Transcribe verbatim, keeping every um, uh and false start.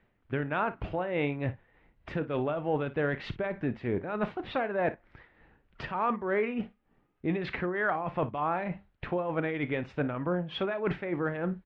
They're not playing to the level that they're expected to. Now, on the flip side of that, Tom Brady, in his career off a bye, twelve and eight against the number, so that would favor him.